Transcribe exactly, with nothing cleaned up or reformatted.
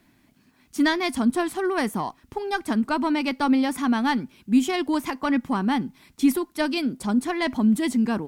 지난해 전철 선로에서 폭력 전과범에게 떠밀려 사망한 미셸 고 사건을 포함한 지속적인 전철 내 범죄 증가로